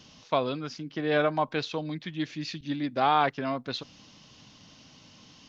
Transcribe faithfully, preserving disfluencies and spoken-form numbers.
falando assim que ele era uma pessoa muito difícil de lidar, que era uma pessoa